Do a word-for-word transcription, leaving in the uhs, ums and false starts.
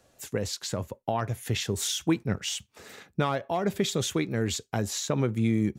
risks of artificial sweeteners. Now, artificial sweeteners, as some of you